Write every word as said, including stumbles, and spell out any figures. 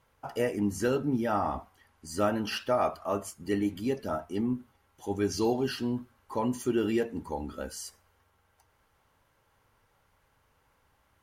Er im selben Jahr seinen Start als Delegierter im Provisorischen Konföderiertenkongress.